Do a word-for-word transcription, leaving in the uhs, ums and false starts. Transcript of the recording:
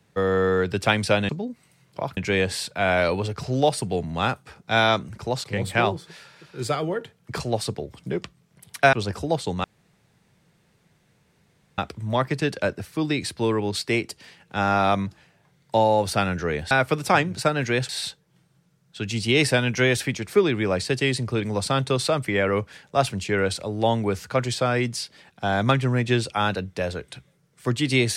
for the time sign. Fuck, Andreas, uh, was a colossal map. Um, colossal King hell. Is that a word? Colossal. Nope. Uh, it was a colossal map. Map marketed at the fully explorable state um, of San Andreas. Uh, for the time, San Andreas. So G T A San Andreas featured fully realised cities, including Los Santos, San Fierro, Las Venturas, along with countrysides, uh, mountain ranges, and a desert. For G T A